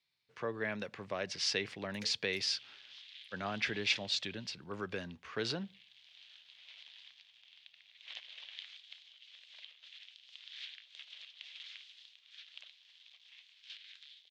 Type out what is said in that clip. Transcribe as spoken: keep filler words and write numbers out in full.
program that provides a safe learning space for non-traditional students at Riverbend Prison.